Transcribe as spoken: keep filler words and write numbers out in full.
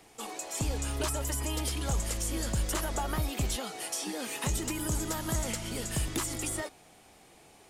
Yeah, low self-esteem, she low. Yeah, talk about mine, you get drunk. Yeah, I just be losing my mind. Yeah, bitches be selling.